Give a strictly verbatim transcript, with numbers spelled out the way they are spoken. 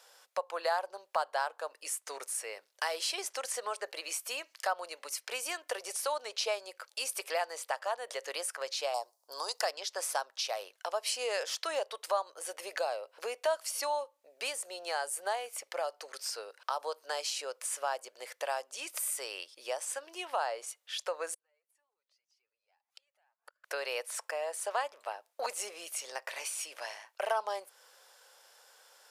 популярным подарком из Турции. А еще из Турции можно привезти кому-нибудь в презент традиционный чайник и стеклянные стаканы для турецкого чая. Ну и, конечно, сам чай. А вообще, что я тут вам задвигаю? Вы и так все без меня знаете про Турцию. А вот насчет свадебных традиций я сомневаюсь, что вы знаете лучше, чем я. Итак, турецкая свадьба удивительно красивая, романтичная.